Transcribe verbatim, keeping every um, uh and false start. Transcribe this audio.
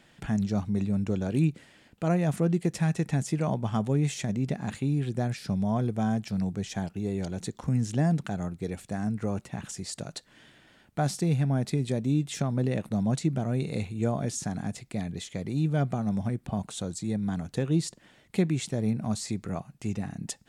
پنجاه میلیون دلاری برای افرادی که تحت تاثیر آب و هوای شدید اخیر در شمال و جنوب شرقی ایالت کوینزلند قرار گرفته‌اند را تخصیص داد. بسته حمایتی جدید شامل اقداماتی برای احیاء صنعت گردشگری و برنامه‌های پاکسازی مناطقی است که بیشترین آسیب را دیدند.